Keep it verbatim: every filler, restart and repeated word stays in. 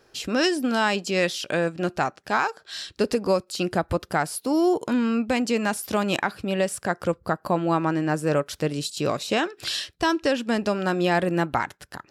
znajdziesz w notatkach do tego odcinka podcastu. Będzie na stronie achmielewska kropka com łamane na zero czterdzieści osiem. Tam też będą namiary na Bartka.